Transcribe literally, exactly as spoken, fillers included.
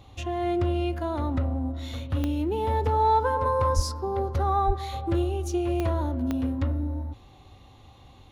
Никому и медовым лоскутом нити обниму.